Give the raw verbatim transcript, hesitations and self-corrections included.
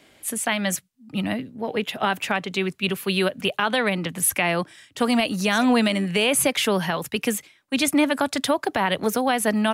It's the same as, you know, what we tr- I've tried to do with Beautiful You at the other end of the scale, talking about young women and their sexual health, because we just never got to talk about it. It was always a not